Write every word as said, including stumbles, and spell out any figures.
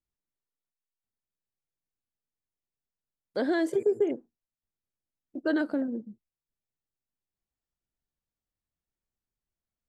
Ajá, sí, sí, sí. Sí conozco la música.